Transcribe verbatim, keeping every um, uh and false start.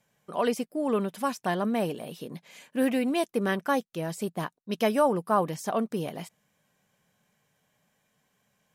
olisi kuulunut vastailla meileihin. Ryhdyin miettimään kaikkea sitä, mikä joulukaudessa on pielessä.